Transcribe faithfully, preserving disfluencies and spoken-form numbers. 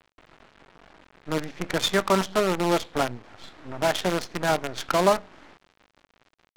L'edificació consta de dues plantes, la baixa destinada a escola